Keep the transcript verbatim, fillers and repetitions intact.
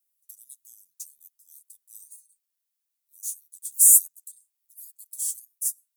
którymi połączono płaty blachy. Muszą być ich setki albo tysiące.